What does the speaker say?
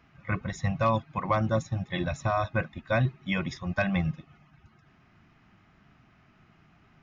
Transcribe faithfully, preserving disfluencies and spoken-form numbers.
representados por bandas entrelazadas vertical y horizontalmente.